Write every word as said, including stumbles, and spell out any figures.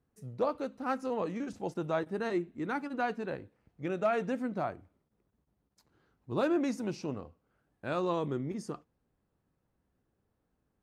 You're supposed to die today. You're not going to die today. You're going to die a different time.